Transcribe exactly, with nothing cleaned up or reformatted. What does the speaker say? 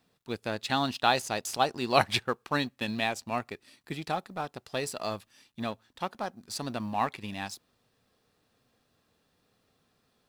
with uh, challenged eyesight, slightly larger print than mass market. Could you talk about the place of, you know, talk about some of the marketing aspects?